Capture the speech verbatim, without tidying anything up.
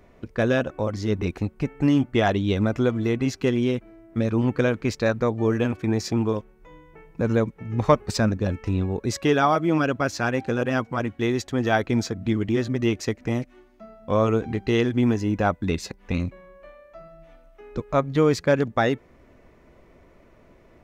Colour और ये देखें कितनी प्यारी है। मतलब लेडीज़ के लिए मैरून कलर की स्ट्रैप और गोल्डन फिनिशिंग को मतलब बहुत पसंद करती हैं वो। इसके अलावा भी हमारे पास सारे कलर हैं, आप हमारी प्लेलिस्ट में जाके इन सब की वीडियोस भी देख सकते हैं और डिटेल भी मज़ीद आप ले सकते हैं। तो अब जो इसका जो पाइप